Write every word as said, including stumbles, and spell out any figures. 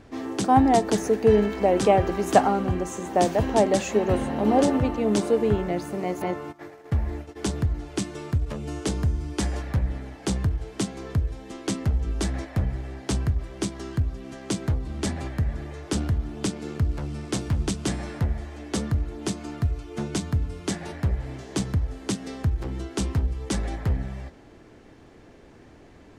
Kamera arkası görüntüler geldi. Biz de anında sizlerle paylaşıyoruz. Umarım videomuzu beğenirsiniz.